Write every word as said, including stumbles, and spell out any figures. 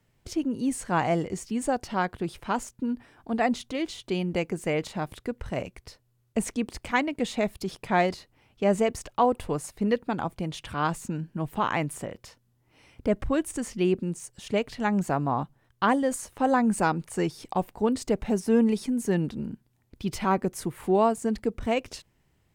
Im Israel ist dieser Tag durch Fasten und ein Stillstehen der Gesellschaft geprägt. Es gibt keine Geschäftigkeit, ja selbst Autos findet man auf den Straßen nur vereinzelt. Der Puls des Lebens schlägt langsamer, alles verlangsamt sich aufgrund der persönlichen Sünden. Die Tage zuvor sind geprägt